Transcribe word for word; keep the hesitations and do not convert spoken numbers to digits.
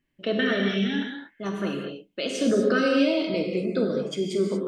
Cái bài này á là phải vẽ sơ đồ cây ấy để tính tuổi, trừ trừ cộng